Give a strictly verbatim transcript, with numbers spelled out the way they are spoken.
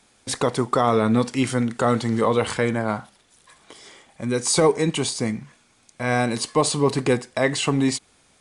It's Katukala, not even counting the other genera. And that's so interesting. And it's possible to get eggs from these